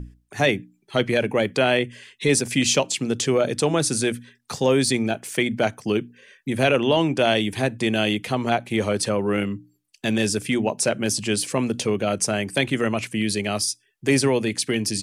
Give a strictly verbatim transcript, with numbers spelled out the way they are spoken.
hey, hope you had a great day. Here's a few shots from the tour. It's almost as if closing that feedback loop. You've had a long day, you've had dinner, you come back to your hotel room, and there's a few WhatsApp messages from the tour guide saying, thank you very much for using us. These are all the experiences